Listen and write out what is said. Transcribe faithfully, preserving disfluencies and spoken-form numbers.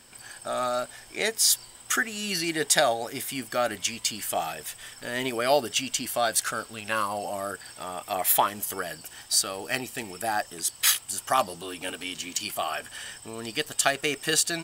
Uh, it's pretty easy to tell if you've got a G T five. Anyway, all the G T fives currently now are, uh, are fine thread, so anything with that is, is probably going to be a G T five. When you get the Type A piston,